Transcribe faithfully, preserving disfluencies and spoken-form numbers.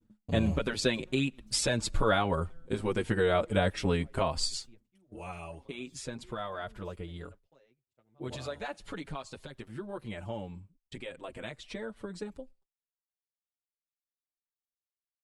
And but they're saying eight cents per hour is what they figured out it actually costs. Wow. Eight cents per hour after like a year. Which wow. is like, that's pretty cost effective. If you're working at home to get like an X chair, for example.